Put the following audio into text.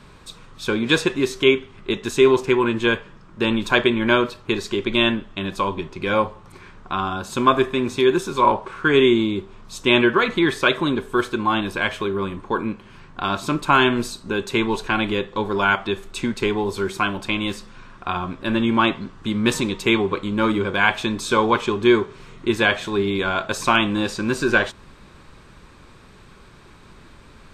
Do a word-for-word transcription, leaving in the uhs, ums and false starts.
So you just hit the escape, it disables Table Ninja, then you type in your note, hit escape again, and it's all good to go. Uh, some other things here, this is all pretty standard. Right here, cycling to first in line is actually really important. Uh, sometimes the tables kind of get overlapped if two tables are simultaneous, um, and then you might be missing a table, but you know you have action. So what you'll do is actually uh, assign this, and this is actually